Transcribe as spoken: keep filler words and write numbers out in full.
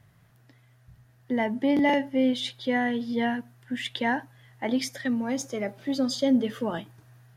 La Belavejskaïa Pushcha, à l'extrême ouest, est la plus ancienne des forêts.